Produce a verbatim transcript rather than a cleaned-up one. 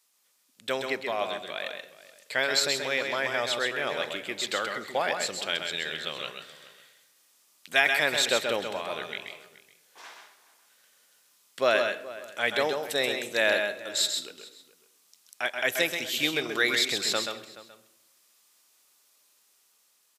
don't get bothered by it. Kind of the same way at my house right now. Like, it gets dark and quiet sometimes in Arizona. That kind of stuff don't bother me. But I don't think that... I, I think the human race can some...